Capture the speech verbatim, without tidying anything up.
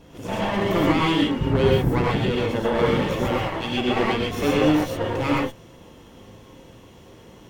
Combined with what I did as a lawyer as well. And you need to make decisions.